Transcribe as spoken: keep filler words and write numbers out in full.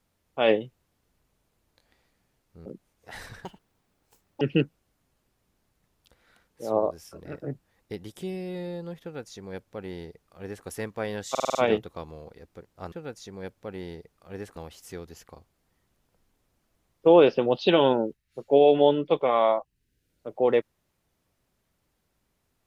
はい。うん。いや、そうですね。え、理系の人たちもやっぱり、あれですか、先輩の指導はい。とかも、やっぱり、あの人たちもやっぱり、あれですか、必要ですか？そうですね。もちろん、拷問とか、こう、レ